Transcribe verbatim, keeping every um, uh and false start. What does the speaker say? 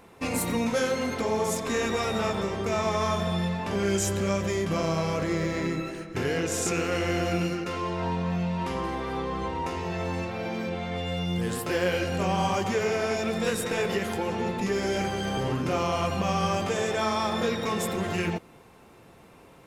Instrumentos que van a tocar Stradivari es él. Desde el taller de este viejo luthier, con la madera él construye